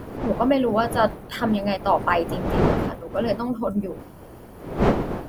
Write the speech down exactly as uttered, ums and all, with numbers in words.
หนูก็ไม่รู้ว่าจะทำยังไงต่อไปจริงๆค่ะ หนูก็เลยต้องทนอยู่